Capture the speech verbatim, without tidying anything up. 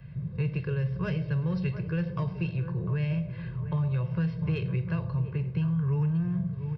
Ridiculous. What is the most ridiculous outfit you could wear on your first date without completing ruining